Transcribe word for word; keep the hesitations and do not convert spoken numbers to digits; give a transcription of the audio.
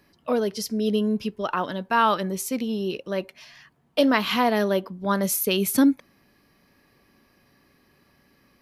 or like just meeting people out and about in the city, like in my head, I like want to say something